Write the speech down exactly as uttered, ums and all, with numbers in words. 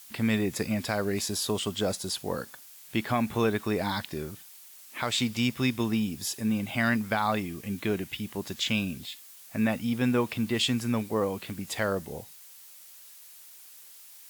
committed to anti-racist social justice work, become politically active, how she deeply believes in the inherent value and good of people to change, and that even though conditions in the world can be terrible,